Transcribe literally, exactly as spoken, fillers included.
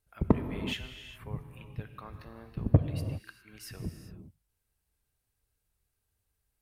Abbreviation for Intercontinental Ballistic Missile.